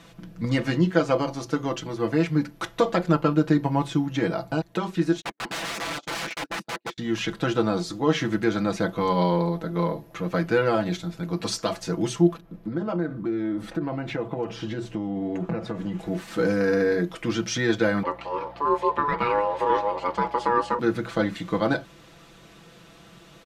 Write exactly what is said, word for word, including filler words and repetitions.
nie wynika za bardzo z tego, o czym rozmawialiśmy, kto tak naprawdę tej pomocy udziela. To fizycznie, jeśli już się ktoś do nas zgłosi, wybierze nas jako tego prowajdera, nieszczęsnego dostawcę usług. My mamy w tym momencie około trzydziestu pracowników, e, którzy przyjeżdżają do klientów i badają w różnych latach. To są osoby wykwalifikowane.